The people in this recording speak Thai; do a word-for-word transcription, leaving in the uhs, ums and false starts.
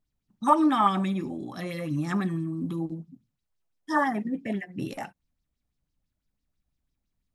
ห้องนอนมาอยู่อะไรอย่างเงี้ยมันดูใช่ไม่เป็นระเบียบ